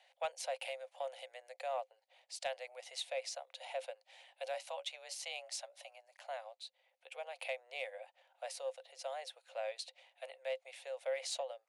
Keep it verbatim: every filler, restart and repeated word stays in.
Once I came upon him in the garden, standing with his face up to heaven, and I thought he was seeing something in the clouds, but when I came nearer, I saw that his eyes were closed, and it made me feel very solemn,